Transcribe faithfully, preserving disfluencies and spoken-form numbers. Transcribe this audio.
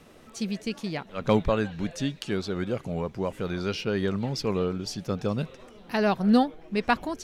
activités qu'il y a. Alors, quand vous parlez de boutique, ça veut dire qu'on va pouvoir faire des achats également sur le, le site internet ? Alors non, mais par contre,